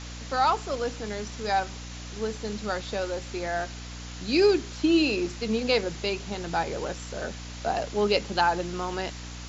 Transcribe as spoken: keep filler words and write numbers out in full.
For also listeners who have listened to our show this year, you teased and you gave a big hint about your list, sir, but we'll get to that in a moment.